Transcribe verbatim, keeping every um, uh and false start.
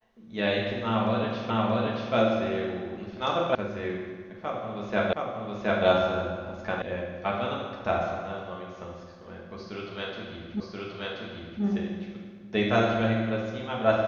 E aí que na hora de, na hora de fazer o. No final da prática, fazer o. Como é que fala quando você abraça, fala quando você abraça as canecas? É, Pavana Muktasana, né? O nome em sânscrito. É postura do vento livre. Postura do vento livre. Você, Hum. tipo, deitada de barriga pra cima, abraça